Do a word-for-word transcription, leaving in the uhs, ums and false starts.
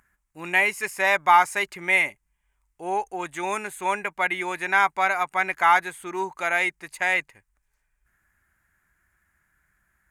उन्नैस सए बासठिमे, ओ ओज़ोन सोंड परियोजना पर अपन काज सुरुह करैत छथि।